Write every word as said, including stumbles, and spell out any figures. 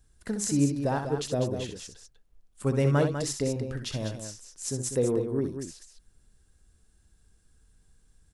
conceive that which thou wishest, for they might disdain perchance, since they were Greeks.